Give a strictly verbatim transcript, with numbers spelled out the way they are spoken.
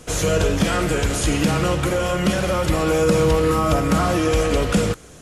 Ser el diante, si ya no creo en mierdas, no le debo nada a nadie. Lo que